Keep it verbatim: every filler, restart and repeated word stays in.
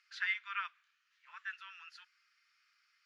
شيء قرب يودن زوم منسوب